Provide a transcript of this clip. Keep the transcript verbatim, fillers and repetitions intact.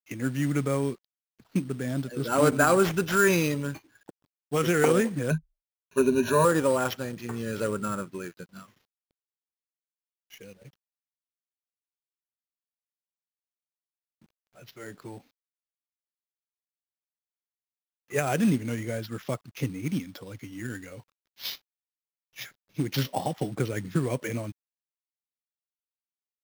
interviewed about the band at this that point? Was, that was the dream. Was it really? Yeah. For the majority of the last nineteen years, I would not have believed it, no. Shit, eh? That's very cool. Yeah, I didn't even know you guys were fucking Canadian until like a year ago. Which is awful, because I grew up in on